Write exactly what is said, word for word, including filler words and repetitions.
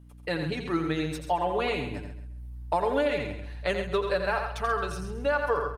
in Hebrew means on a wing. On a wing. And, the, and that term is never